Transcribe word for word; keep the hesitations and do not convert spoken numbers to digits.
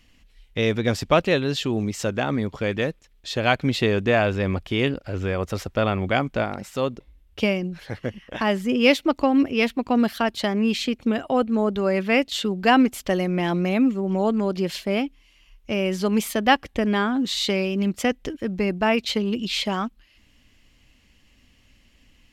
וגם סיפרתי על איזשהו מסעדה מיוחדת, שרק מי שיודע אז מכיר, אז רוצה לספר לנו גם את הסוד. כן, אז יש מקום, יש מקום אחד שאני אישית מאוד מאוד אוהבת, שהוא גם מצטלם מהמם, והוא מאוד מאוד יפה. זו מסעדה קטנה שנמצאת בבית של אישה,